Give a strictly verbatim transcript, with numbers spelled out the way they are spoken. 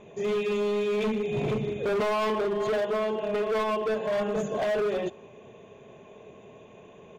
امام جوان نگاه به هم سرش